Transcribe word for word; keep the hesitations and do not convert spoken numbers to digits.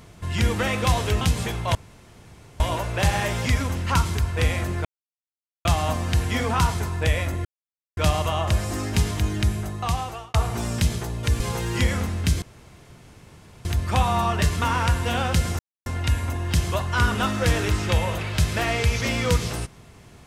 You break all the to all that you have to think of. You have to think of us, of us. You call it madness, but I'm not really sure. Maybe you're just